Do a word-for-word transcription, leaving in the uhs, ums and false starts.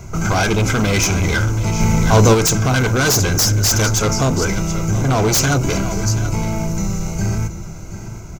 private information here. Although it's a private residence, the steps are public and always have been.